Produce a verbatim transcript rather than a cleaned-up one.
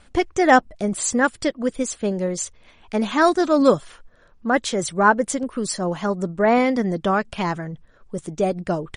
picked it up and snuffed it with his fingers, and held it aloof, much as Robinson Crusoe held the brand in the dark cavern with the dead goat.